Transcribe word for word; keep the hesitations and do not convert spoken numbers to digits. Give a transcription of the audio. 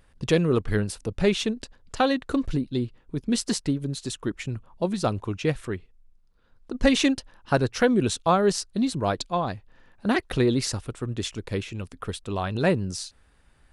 The general appearance of the patient tallied completely with Mister Stevens' description of his Uncle Geoffrey. The patient had a tremulous iris in his right eye, and had clearly suffered from dislocation of the crystalline lens.